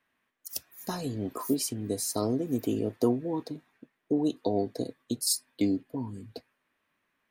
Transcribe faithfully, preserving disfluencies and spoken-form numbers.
By increasing the salinity of the water, we alter its dew point.